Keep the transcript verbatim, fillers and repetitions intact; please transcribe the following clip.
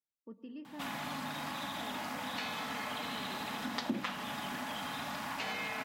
Utiliza más